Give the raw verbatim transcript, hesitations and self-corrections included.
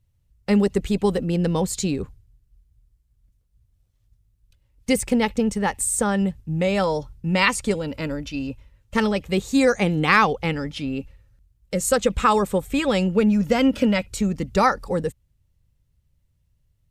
and with the people that mean the most to you. Disconnecting to that sun, male, masculine energy, kind of like the here and now energy, is such a powerful feeling when you then connect to the dark or the